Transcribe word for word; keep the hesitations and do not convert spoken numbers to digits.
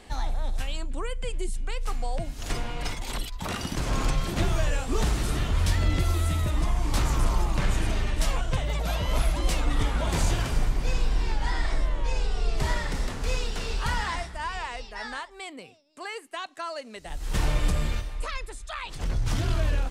I am pretty despicable. You better look. Alright, alright, I'm not Minnie. Please stop calling me that. Time to strike!